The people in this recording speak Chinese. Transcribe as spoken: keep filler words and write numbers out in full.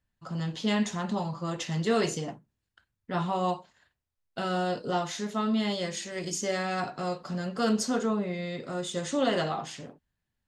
可能偏传统和陈旧一些。然后，呃，老师方面也是一些呃，可能更侧重于呃学术类的老师。